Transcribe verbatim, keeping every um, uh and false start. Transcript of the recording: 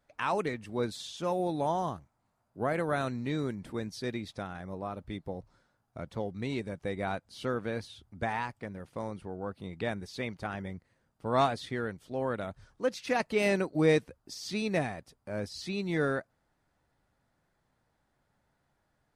outage was so long. Right around noon, Twin Cities time, a lot of people uh, told me that they got service back and their phones were working again. The same timing for us here in Florida. Let's check in with C net, a senior